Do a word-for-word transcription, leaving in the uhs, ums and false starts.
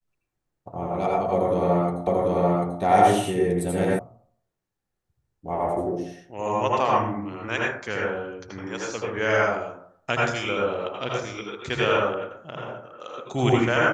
آه لا، برضه برضه كنت عايش من زمان، ما اعرفوش. ومطعم هناك آه، كان يسطا بيبيع أكل آه، أكل كده آه، كوري، فاهم؟